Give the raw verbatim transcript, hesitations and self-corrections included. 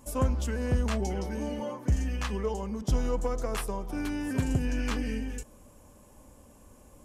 Son tué où on vit, tout le monde nous tue pas qu'à sentir.